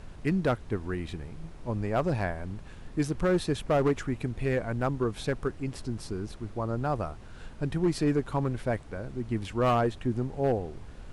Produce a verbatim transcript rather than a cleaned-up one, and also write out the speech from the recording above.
Inductive reasoning, on the other hand, is the process by which we compare a number of separate instances with one another, until we see the common factor that gives rise to them all.